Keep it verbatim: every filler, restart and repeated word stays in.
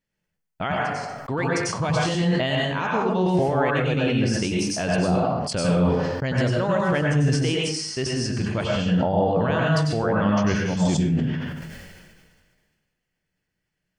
All right, great, great question, and applicable for anybody in the States as well. So, friends up north, friends in the States, this is a good question all around for a non-traditional student.